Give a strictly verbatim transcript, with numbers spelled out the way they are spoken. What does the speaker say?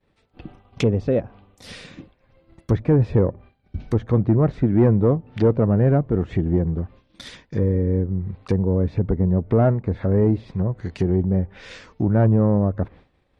¿Qué desea? Pues ¿qué deseo? Pues continuar sirviendo de otra manera, pero sirviendo. Eh, tengo ese pequeño plan que sabéis, ¿no? Que quiero irme un año a